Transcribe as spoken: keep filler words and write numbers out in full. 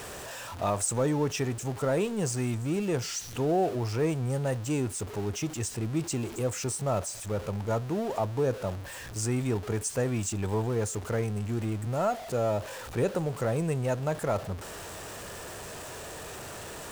В свою очередь в Украине заявили, что уже не надеются получить истребители эф шестнадцать в этом году. Об этом заявил представитель вэ вэ эс Украины Юрий Игнат. При этом Украина неоднократно